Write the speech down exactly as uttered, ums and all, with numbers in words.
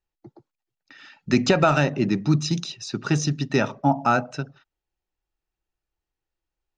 Des cabarets et des boutiques se précipitèrent en hâte